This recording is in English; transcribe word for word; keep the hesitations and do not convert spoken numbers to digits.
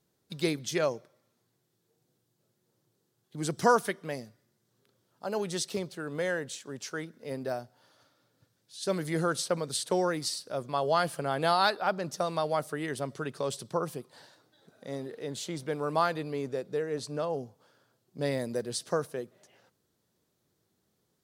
He gave Job. He was a perfect man. I know we just came through a marriage retreat, and uh, some of you heard some of the stories of my wife and I. Now, I, I've been telling my wife for years I'm pretty close to perfect, and, and she's been reminding me that there is no man that is perfect.